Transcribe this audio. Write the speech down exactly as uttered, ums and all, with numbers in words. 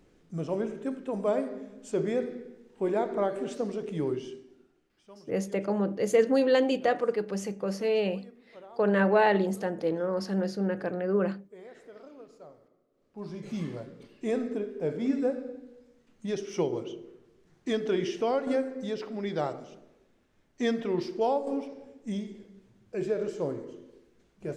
Mas, ao mesmo tempo, também saber olhar para aquilo que estamos aqui hoje. Este, como, es, es muy blandita porque pues se cose con agua al instante, ¿no? O sea, no es una carne dura. Esta relação positiva entre a vida e as pessoas, entre a história e as comunidades, entre os povos e as gerações.